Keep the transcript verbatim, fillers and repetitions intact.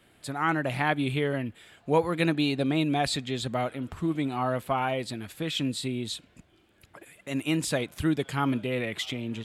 It's an honor to have you here, and what we're going to be, the main message is about improving R F Is and efficiencies and insight through the Common Data Exchange.